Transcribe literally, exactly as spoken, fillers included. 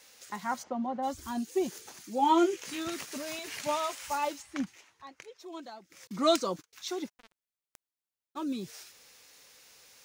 I have some others, and see, one, two, three, four, five, six, and each one that grows up, show the, not me.